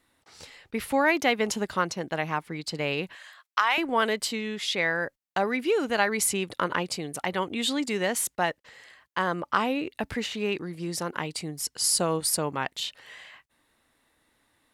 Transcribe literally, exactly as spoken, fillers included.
Before I dive into the content that I have for you today, I wanted to share a review that I received on iTunes. I don't usually do this, but um, I appreciate reviews on iTunes so, so much.